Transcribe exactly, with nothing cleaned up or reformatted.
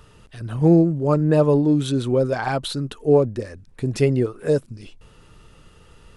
and whom one never loses whether absent or dead, continued Ethne.